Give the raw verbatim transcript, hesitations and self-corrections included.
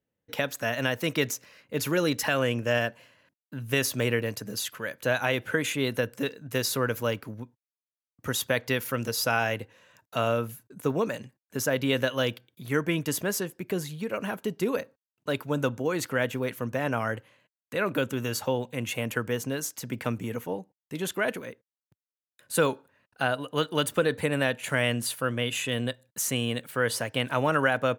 kept that. And I think it's it's really telling that this made it into the script. I, I appreciate that th- this sort of like w- perspective from the side of the woman. This idea that like you're being dismissive because you don't have to do it. Like when the boys graduate from Bernard, they don't go through this whole enchanter business to become beautiful. They just graduate. So uh, l- let's put a pin in that transformation scene for a second. I want to wrap up